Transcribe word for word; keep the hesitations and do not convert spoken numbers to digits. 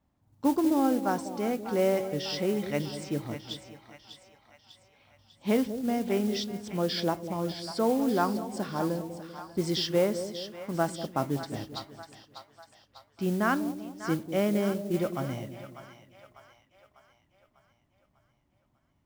Gugemol was der Klä schee Ränzje hot. Helft mir wenigstens mal Schlappmaul so lang zu halle, bis ich weiß, von was gebabbelt wird. Die Nan sind eine wie die Onne.